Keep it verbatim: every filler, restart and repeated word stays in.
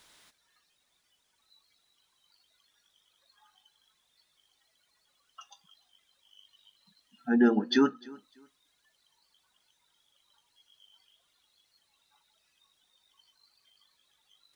Hơi đưa một chút.